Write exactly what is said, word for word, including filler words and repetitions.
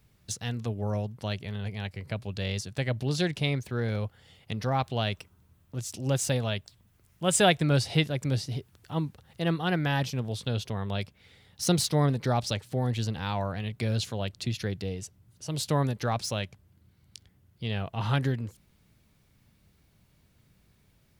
just end the world like in, in like a couple of days. If like a blizzard came through and dropped like let's let's say like let's say like the most hit like the most hit, um in an unimaginable snowstorm, like some storm that drops like four inches an hour and it goes for like two straight days. Some storm that drops like, you know, a hundred and